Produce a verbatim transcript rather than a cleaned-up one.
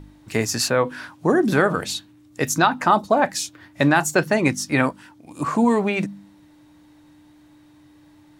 cases. So we're observers. It's not complex. And that's the thing. It's, you know, who are we